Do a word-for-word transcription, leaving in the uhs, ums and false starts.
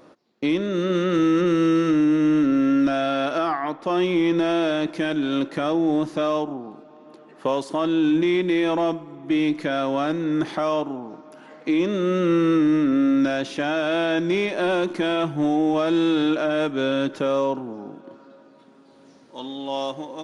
إنا أعطيناك الكوثر فصل لربك وانحر إن شانئك هو الأبتر. الله